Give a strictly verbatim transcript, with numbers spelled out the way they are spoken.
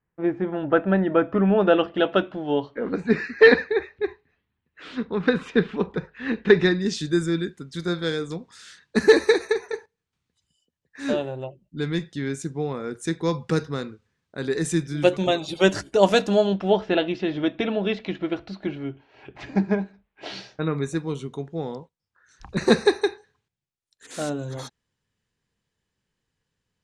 Mais c'est bon, Batman il bat tout le monde alors qu'il a pas de pouvoir. Ah bah, c'est- En fait, c'est faux. T'as t'as gagné, je suis désolé, t'as tout à fait raison. Ah là là. Le mec, euh, c'est bon, euh, tu sais quoi, Batman. Allez, essaie de jouer. Batman, je vais être. En fait, moi, mon pouvoir, c'est la richesse. Je vais être tellement riche que je peux faire tout ce que je veux. Ah non, mais c'est bon, je comprends, hein. Ah là là.